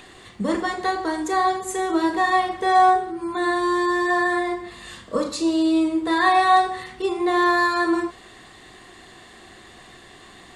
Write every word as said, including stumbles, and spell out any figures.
berbantal panjang sebagai teman. Oh cinta yang indah.